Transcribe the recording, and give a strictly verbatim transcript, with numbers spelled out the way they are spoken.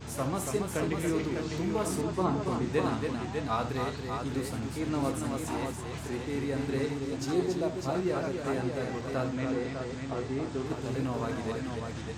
ಸಮಸ್ಯೆ ಕಂಡುಹಿಡಿಯುವುದು ತುಂಬಾ ಸುಲಭ ಅನ್ಕೊಂಡಿದ್ದೆ ಆದ್ರೆ ಇದು ಸಂಕೀರ್ಣವಾದ ಸಮಸ್ಯೆ. ರಿಪೇರಿ ಅಂದ್ರೆ ಜೇಬೆಲ್ಲ ಖಾಲಿ ಆಗುತ್ತೆ ಅಂತ ಗೊತ್ತಾದ ಮೇಲೆ ಅದೇ ದೊಡ್ಡ ತಲೆನೋವಾಗಿದೆ.